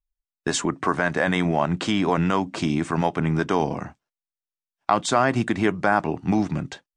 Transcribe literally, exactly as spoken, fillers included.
This would prevent anyone, key or no key, from opening the door. Outside he could hear babble, movement.